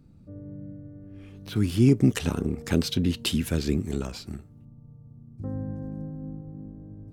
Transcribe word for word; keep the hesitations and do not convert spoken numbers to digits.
Zu jedem Klang kannst du dich tiefer sinken lassen.